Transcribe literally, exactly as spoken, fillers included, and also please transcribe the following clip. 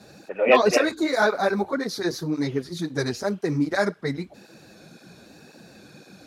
No, ¿sabés qué? A, a lo mejor eso es un ejercicio interesante, mirar películas